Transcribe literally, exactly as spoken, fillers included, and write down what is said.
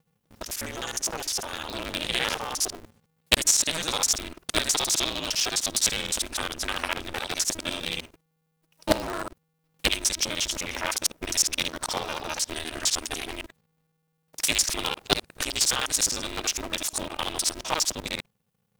freelance lifestyle, and yeah, awesome. It's, it was awesome, but it's also a stressful stage sometimes not having the flexibility or in situations where you have to basically recall a last minute or something. It's come up, like, many times this is a much more difficult, almost impossible game.